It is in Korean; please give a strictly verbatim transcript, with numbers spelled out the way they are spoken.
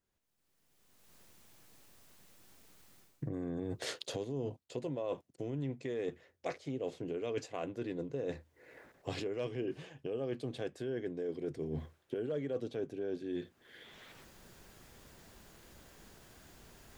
음, 저도, 저도 막 부모님께 딱히 일 없으면 연락을 잘 안 드리는데, 아, 연락을, 연락을 좀 잘 드려야겠네요, 그래도. 연락이라도 잘 드려야지.